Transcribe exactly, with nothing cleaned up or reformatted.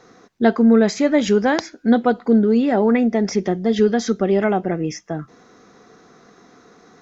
L'acumulació d'ajudes no pot conduir a una intensitat d'ajuda superior a la prevista.